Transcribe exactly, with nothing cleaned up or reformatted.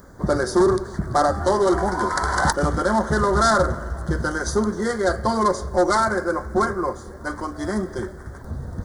Telesur para todo el mundo, pero tenemos que lograr que Telesur llegue a todos los hogares de los pueblos del continente.